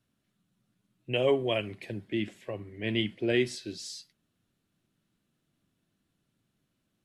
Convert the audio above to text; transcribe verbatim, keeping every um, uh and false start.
No one can be from many places.